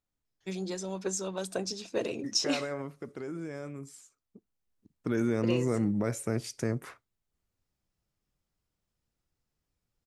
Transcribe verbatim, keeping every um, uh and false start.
Hoje em dia eu sou uma pessoa bastante diferente. Caramba, ficou treze anos. treze anos é Treze. bastante tempo.